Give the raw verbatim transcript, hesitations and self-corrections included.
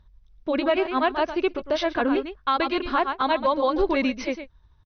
পরিবারের আমার কাছ থেকে প্রত্যাশার কারণে আবেগের ভার আমার দম বন্ধ করে দিচ্ছে।